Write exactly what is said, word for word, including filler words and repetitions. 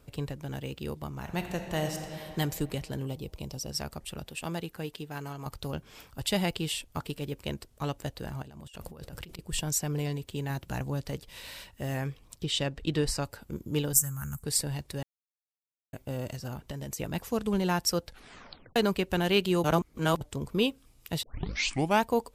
tekintetben a régióban már megtette ezt, nem függetlenül egyébként az ezzel kapcsolatos amerikai kívánalmaktól. A csehek is, akik egyébként alapvetően hajlamosak voltak kritikusan szemlélni Kínát, bár volt egy e, kisebb időszak Miloš Zemannak köszönhetően e, ez a tendencia megfordulni látszott. Tulajdonképpen a régióban adtunk mi, és szlovákok,